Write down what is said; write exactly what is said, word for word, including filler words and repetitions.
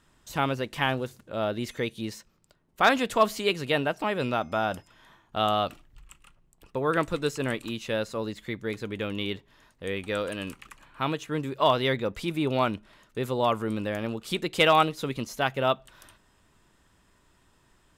time as I can with uh, these Krakies. five hundred twelve C eggs again. That's not even that bad. Uh, but we're gonna put this in our E chest. All these creep breaks that we don't need. There you go. And then how much room do we? Oh, there you go. P V one. We have a lot of room in there, and then we'll keep the kit on so we can stack it up.